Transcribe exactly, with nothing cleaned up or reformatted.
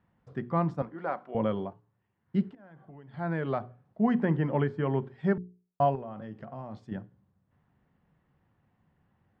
kansan yläpuolella, ikään kuin hänellä kuitenkin olisi ollut hevonen allaan eikä aasia.